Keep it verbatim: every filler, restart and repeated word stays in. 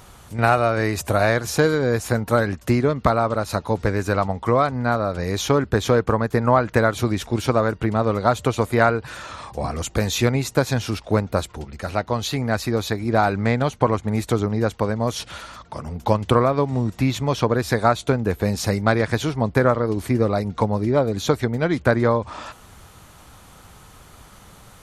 Nada de distraerse, de centrar el tiro en palabras a COPE desde la Moncloa, nada de eso. El P S O E promete no alterar su discurso de haber primado el gasto social o a los pensionistas en sus cuentas públicas. La consigna ha sido seguida al menos por los ministros de Unidas Podemos con un controlado mutismo sobre ese gasto en defensa, y María Jesús Montero ha reducido la incomodidad del socio minoritario